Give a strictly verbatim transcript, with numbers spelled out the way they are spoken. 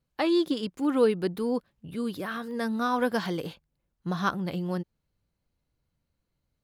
ꯑꯩꯒꯤ ꯏꯄꯨꯔꯣꯏꯕꯗꯨ ꯌꯨ ꯌꯥꯝꯅ ꯉꯥꯎꯔꯒ ꯍꯜꯂꯛꯑꯦ꯫ ꯃꯍꯥꯛꯅ ꯑꯩꯉꯣꯟꯗ